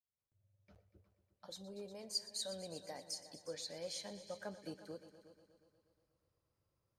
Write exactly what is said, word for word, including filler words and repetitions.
Els moviments són limitats i posseeixen poca amplitud.